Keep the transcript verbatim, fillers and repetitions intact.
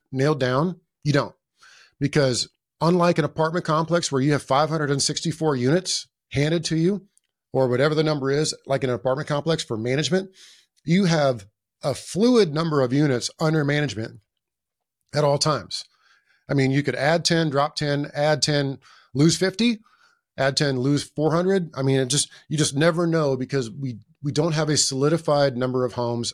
nailed down? You don't. Because unlike an apartment complex where you have five hundred sixty-four units handed to you, or whatever the number is, like in an apartment complex for management, you have a fluid number of units under management at all times. I mean, you could add ten, drop ten, add ten, lose fifty, add ten, lose four hundred. I mean, it just, you just never know because we, we don't have a solidified number of homes